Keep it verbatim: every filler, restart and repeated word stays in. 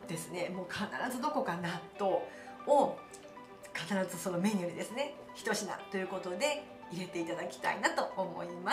ですね、もう必ずどこか納豆を必ずそのメニューにですね一品ということで入れていただきたいなと思います。